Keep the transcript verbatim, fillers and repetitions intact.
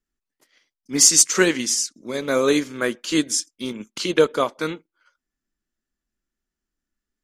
Missus Travis, when I leave my kids in kindergarten,